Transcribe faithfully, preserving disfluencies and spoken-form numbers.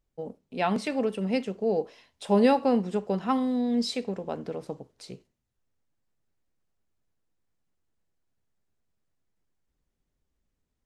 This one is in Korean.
양식으로 좀 해주고, 저녁은 무조건 한식으로 만들어서 먹지.